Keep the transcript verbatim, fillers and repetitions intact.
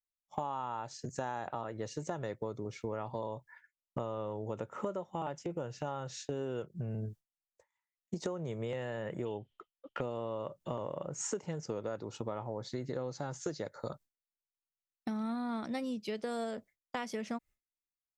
话是在呃也是在美国读书，然后呃我的课的话基本上是嗯一周里面有个呃四天左右的读书吧，然后我是一周上四节课。啊，那你觉得大学生